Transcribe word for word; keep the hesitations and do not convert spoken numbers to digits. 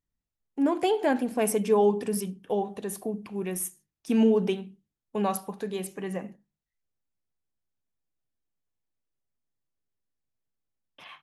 não tem tanta influência de outros e outras culturas que mudem o nosso português, por exemplo.